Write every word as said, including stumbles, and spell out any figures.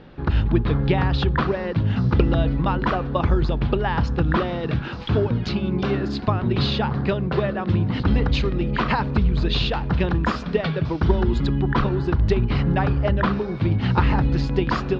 with a gash of red blood. My love for her's a blast of lead. Fourteen years, finally shotgun wet. I mean, literally have to use a shotgun instead of a rose to propose a date night and a movie. I have to stay still